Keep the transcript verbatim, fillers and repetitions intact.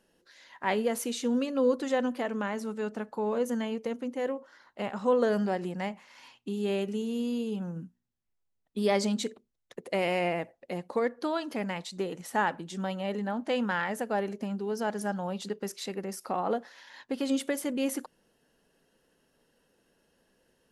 Aí assiste um minuto, já não quero mais, vou ver outra coisa, né? E o tempo inteiro é, rolando ali, né? E ele. E a gente é, é, cortou a internet dele, sabe? De manhã ele não tem mais, agora ele tem duas horas à noite, depois que chega da escola, porque a gente percebia esse